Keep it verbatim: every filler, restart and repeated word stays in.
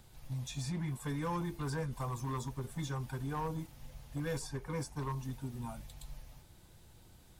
Gli incisivi inferiori presentano sulla superficie anteriori diverse creste longitudinali.